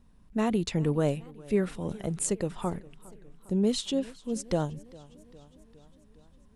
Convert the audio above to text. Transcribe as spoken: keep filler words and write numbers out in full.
Maddie turned away, fearful and sick of heart. The mischief was done.